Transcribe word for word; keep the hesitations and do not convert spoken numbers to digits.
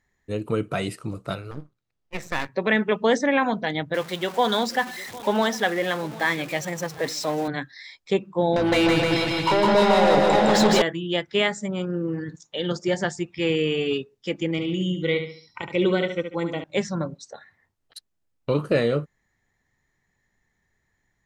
el- como el país como tal, ¿no? Exacto, por ejemplo, puede ser en la montaña, pero que yo conozca cómo es la vida en la montaña, qué hacen esas personas, qué comen, cómo, cómo es su día a día, qué hacen en, en los días así que, que tienen libre, a qué lugares frecuentan, eso me gusta. Ok, ok.